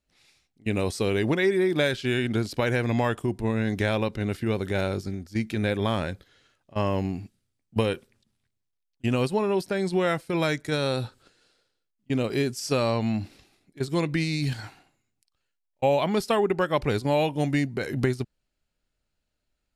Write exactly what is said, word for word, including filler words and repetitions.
You know, so they went eight and eight last year, despite having Amari Cooper and Gallup and a few other guys and Zeke in that line. Um, but, you know, it's one of those things where I feel like, uh, you know, it's um, it's going to be all – I'm going to start with the breakout players. It's all going to be based